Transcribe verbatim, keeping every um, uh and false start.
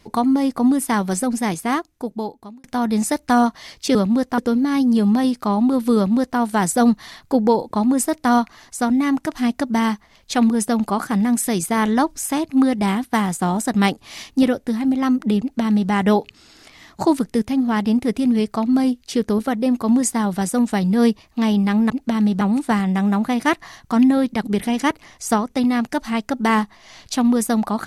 có mây, có mưa rào và dông rải rác, cục bộ có mưa to đến rất to, chiều mưa to, tối mai nhiều mây, có mưa vừa, mưa to và dông, cục bộ có mưa rất to, gió Nam cấp hai, cấp ba. Trong mưa dông có khả năng xảy ra lốc, sét, mưa đá và gió giật mạnh, nhiệt độ từ hai mươi lăm đến ba mươi ba độ. Khu vực từ Thanh Hóa đến Thừa Thiên Huế có mây, chiều tối và đêm có mưa rào và dông vài nơi, ngày nắng nóng ba mươi bóng và nắng nóng gay gắt, có nơi đặc biệt gay gắt, gió Tây Nam cấp hai, cấp ba. Trong mưa dông có